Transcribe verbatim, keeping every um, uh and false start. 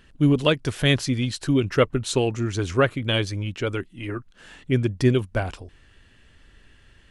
We would like to fancy these two intrepid soldiers as recognizing each other here in the din of battle.